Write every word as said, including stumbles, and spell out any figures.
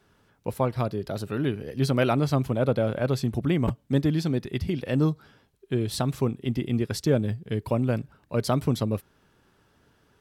hvor folk har det, der er selvfølgelig, ligesom alle andre samfund, er der, der, er der sine problemer, men det er ligesom et, et helt andet øh, samfund end det, end det resterende øh, Grønland, og et samfund, som er